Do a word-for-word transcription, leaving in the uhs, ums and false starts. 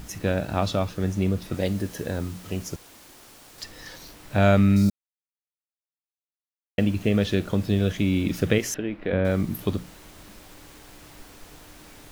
haarscharfe, wenn es niemand verwendet, ähm, bringt es ähm, einige Themen ist eine kontinuierliche Verbesserung ähm, von der